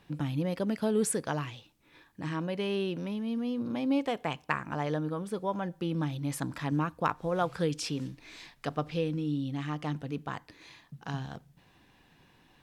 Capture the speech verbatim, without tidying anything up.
ใหม่นี่เมย์ก็ไม่ค่อยรู้สึกอะไรนะคะไม่ได้ไม่ไม่ไม่ไม่ไม่แตกต่างอะไรเรามีความรู้สึกว่ามันปีใหม่เนี่ยสำคัญมากกว่าเพราะเราเคยชินกับประเพณีนะคะการปฏิบัติ